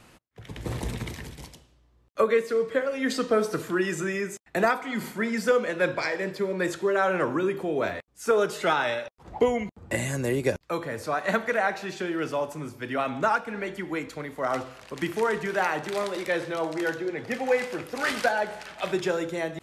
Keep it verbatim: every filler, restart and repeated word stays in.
Okay, so apparently you're supposed to freeze these, and after you freeze them and then bite into them, they squirt out in a really cool way. So let's try it. Boom. And there you go. Okay, so I am gonna actually show you results in this video. I'm not gonna make you wait twenty-four hours, but before I do that, I do wanna let you guys know we are doing a giveaway for three bags of the jelly candy.